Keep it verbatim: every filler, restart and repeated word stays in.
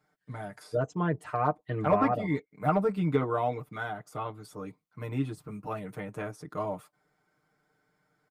Max. That's my top and I don't bottom. think you. I don't think you can go wrong with Max. Obviously, I mean he's just been playing fantastic golf.